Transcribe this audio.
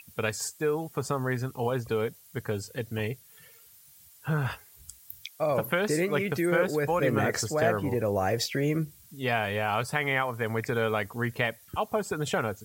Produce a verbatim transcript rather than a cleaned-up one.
but I still, for some reason, always do it because it's me. Oh, the first, didn't like, you do it with the Next Web? You did a live stream? Yeah, yeah. I was hanging out with them. We did a like recap. I'll post it in the show notes.